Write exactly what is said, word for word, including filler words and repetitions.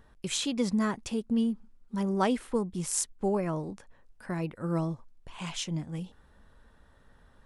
"If she does not take me, my life will be spoiled," cried Earl passionately.